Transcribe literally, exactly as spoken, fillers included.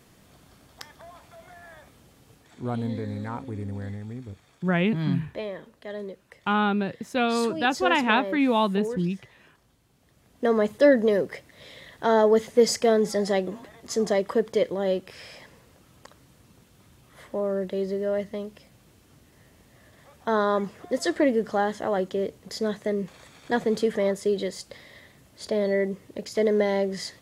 run into any knotweed anywhere near me, but right. Mm. Bam, got a nuke. Um, so Sweet, that's so what I have for you all fourth. this week. No, my third nuke. Uh, with this gun since I since I equipped it like four days ago, I think. Um, it's a pretty good class. I like it. It's nothing nothing too fancy, just standard extended mags,